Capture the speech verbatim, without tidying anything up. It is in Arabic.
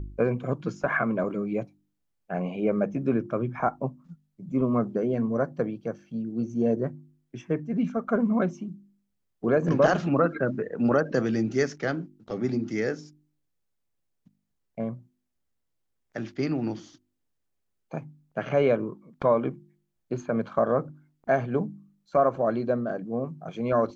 لازم تحط الصحة من أولوياتك. يعني هي لما تدي للطبيب حقه، تديله مبدئيا مرتب يكفيه وزيادة، مش هيبتدي يفكر إن هو يسيب. ولازم انت برضه عارف مرتب مرتب الامتياز كام؟ طبيب الامتياز كام؟ ألفين ونص. طيب تخيل طالب لسه متخرج، أهله صرفوا عليه دم قلبهم عشان يقعد